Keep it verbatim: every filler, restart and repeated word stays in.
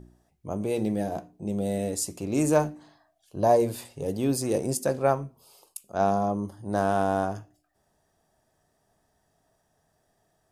Mwambie nime nimesikiliza live ya juzi ya Instagram um, na